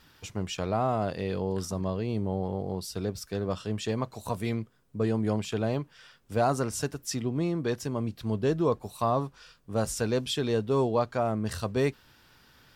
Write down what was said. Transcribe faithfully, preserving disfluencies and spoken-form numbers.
ראש ממשלה או זמרים או סלבס כאלה ואחרים שהם הכוכבים ביום יום שלהם, ואז על סט הצילומים בעצם המתמודד הוא הכוכב והסלב שלידו הוא רק המחבק.